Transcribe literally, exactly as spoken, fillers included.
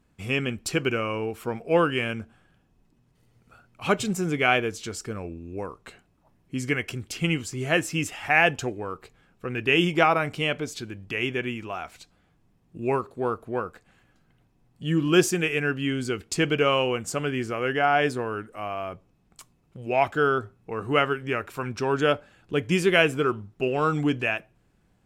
him and Thibodeau from Oregon, Hutchinson's a guy that's just going to work. He's going to continue. He has, he's had to work from the day he got on campus to the day that he left. Work, work, work. You listen to interviews of Thibodeau and some of these other guys, or uh, Walker or whoever, you know, from Georgia. Like, these are guys that are born with that